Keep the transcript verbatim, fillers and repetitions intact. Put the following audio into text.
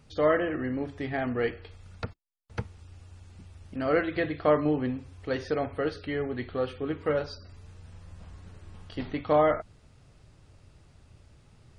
started, remove the handbrake. In order to get the car moving, place it on first gear with the clutch fully pressed. Keep the car